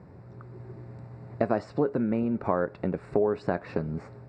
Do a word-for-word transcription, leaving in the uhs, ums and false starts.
If I split the main part into four sections,